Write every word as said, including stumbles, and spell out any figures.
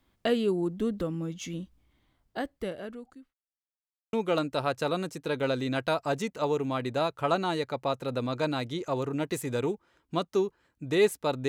eye wòdo dɔmedzoe. Ete eɖokui ಗಳಂತಹ ಚಲನಚಿತ್ರಗಳಲ್ಲಿ ನಟ ಅಜಿತ್ ಅವರು ಮಾಡಿದ ಖಳನಾಯಕ ಪಾತ್ರದ ಮಗನಾಗಿ ಅವರು ನಟಿಸಿದರು ಮತ್ತು ದೇಸ್ ಪರ್ದೇಸ್